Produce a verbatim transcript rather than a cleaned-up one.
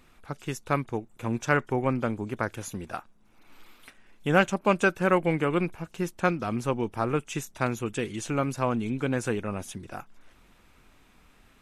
파키스탄 보, 경찰 보건당국이 밝혔습니다. 이날 첫 번째 테러 공격은 파키스탄 남서부 발루치스탄 소재 이슬람 사원 인근에서 일어났습니다.